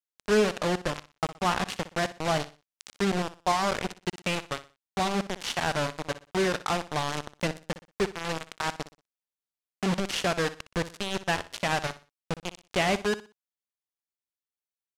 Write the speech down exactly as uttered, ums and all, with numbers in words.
threw it open, a flash of red light, streaming far into the chamber, flung his shadow with a clear outline against the quivering pattern. And he shuddered to perceive that shadow, but he staggered